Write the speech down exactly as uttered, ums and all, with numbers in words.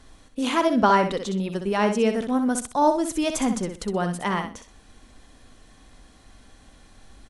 He had imbibed at Geneva the idea that one must always be attentive to one's aunt.